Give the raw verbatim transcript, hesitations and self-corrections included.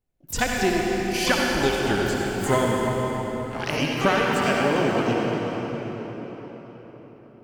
Detecting shoplifters from hate crimes? I don't know.